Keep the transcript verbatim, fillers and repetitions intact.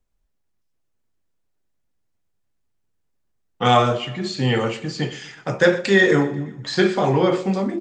Ah, acho que sim, eu acho que sim. Até porque eu- o que você falou é fundamental.